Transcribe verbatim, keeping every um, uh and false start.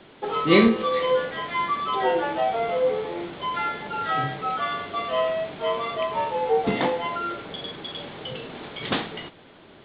In?